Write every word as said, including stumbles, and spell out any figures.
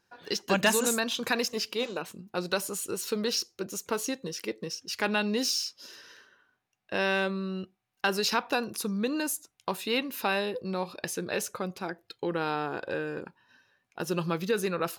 Ich, und das so eine Menschen kann ich nicht gehen lassen. Also das ist, ist für mich, das passiert nicht, geht nicht. Ich kann dann nicht, ähm, also ich habe dann zumindest auf jeden Fall noch S M S-Kontakt oder äh, also nochmal Wiedersehen oder